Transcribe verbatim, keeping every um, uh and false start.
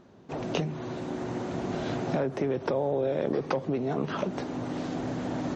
כן. גדלתי בתור, בתוך בניין אחד.